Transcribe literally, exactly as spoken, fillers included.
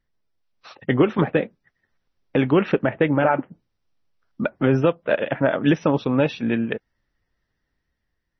الجولف محتاج الجولف محتاج ملعب. بالظبط، احنا لسه ما وصلناش لل